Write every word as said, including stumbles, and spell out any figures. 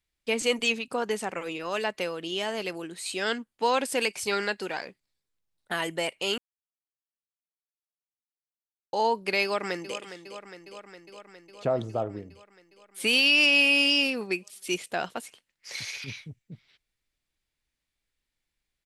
¿Qué científico desarrolló la teoría de la evolución por selección natural? ¿Albert Einstein o Gregor Mendel? Charles Darwin. Sí, uy, sí, estaba fácil.